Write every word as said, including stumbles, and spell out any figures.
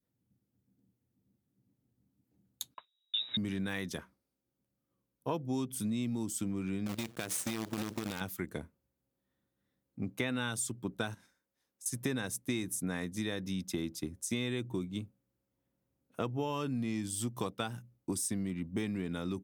Osimiri Niger. Ọ bụ otu n'ime osimiri ndị kasị ogologo n'Africa, nke na-asụpụta site na steeti Nigeria dị iche iche tinyere Kogi, ebe ọ na-ezukọta osimiri Benue na Lokoja.